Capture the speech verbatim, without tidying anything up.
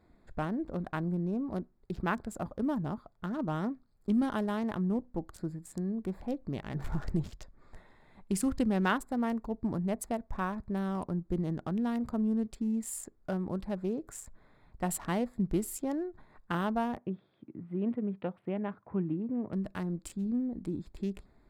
spannend und angenehm und ich mag das auch immer noch, aber immer alleine am Notebook zu sitzen, gefällt mir einfach nicht. Ich suchte mir Mastermind-Gruppen und Netzwerkpartner und bin in Online-Communities ähm, unterwegs. Das half ein bisschen, aber ich sehnte mich doch sehr nach Kollegen und einem Team, die ich täglich